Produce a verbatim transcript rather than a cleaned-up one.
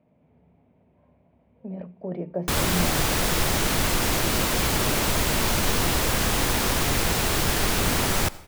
Меркурий Гастромант.